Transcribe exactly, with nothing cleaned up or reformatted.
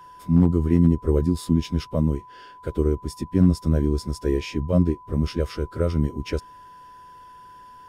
Много времени проводил с уличной шпаной, которая постепенно становилась настоящей бандой, промышлявшая кражами участков.